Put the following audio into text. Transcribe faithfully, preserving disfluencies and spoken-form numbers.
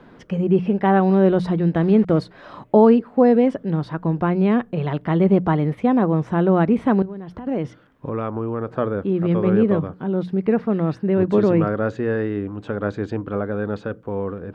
que dirigen cada uno de los ayuntamientos. Hoy, jueves, nos acompaña el alcalde de Palenciana, Gonzalo Ariza. Muy buenas tardes. Hola, muy buenas tardes. Y bienvenido a, a los micrófonos de Hoy por Hoy. Muchísimas gracias y muchas gracias siempre a la cadena SER por